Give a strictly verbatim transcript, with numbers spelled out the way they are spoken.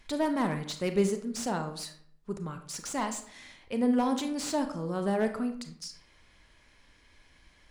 To their marriage they busied themselves, with marked success, in enlarging the circle of their acquaintance.